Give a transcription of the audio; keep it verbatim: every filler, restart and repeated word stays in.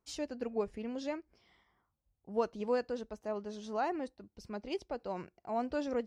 Еще это другой фильм уже. Вот, его я тоже поставила даже желаемое, чтобы посмотреть потом. Он тоже вроде